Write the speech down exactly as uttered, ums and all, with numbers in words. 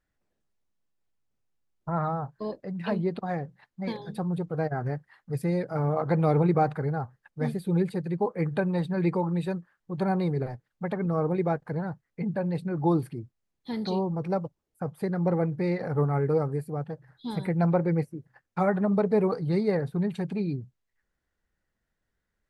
हाँ हाँ। तो एक- हाँ, ये तो है। नहीं, हाँ। अच्छा, मुझे पता याद है। वैसे अ, अगर नॉर्मली बात करें ना, हम्म। वैसे सुनील छेत्री को इंटरनेशनल रिकॉग्निशन उतना नहीं मिला है। बट अगर नॉर्मली बात करें ना, इंटरनेशनल गोल्स की, हाँ जी। तो मतलब सबसे नंबर वन पे रोनाल्डो, ऑब्वियस बात है। हाँ। सेकंड नंबर पे मेसी। थर्ड नंबर पे रो- यही है, सुनील छेत्री।